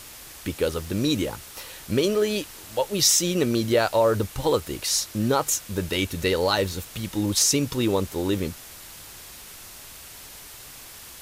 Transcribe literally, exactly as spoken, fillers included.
because of the media. Mainly, what we see in the media are the politics, not the day-to-day lives of people who simply want to live in